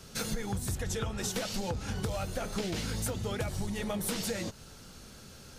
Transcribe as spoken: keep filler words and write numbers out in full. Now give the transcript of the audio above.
by uzyskać zielone światło do ataku. Co do rapu nie mam złudzeń.